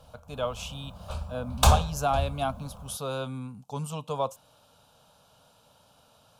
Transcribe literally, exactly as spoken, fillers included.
tak ty další mají zájem nějakým způsobem konzultovat.